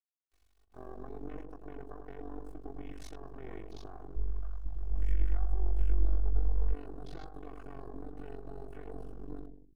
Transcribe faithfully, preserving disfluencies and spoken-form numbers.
Uh, maar dat merkt dat men het ook helemaal goed probeert zelf mee te staan. Als jullie graag volgend seizoen hebben, dan zaterdag uh, met de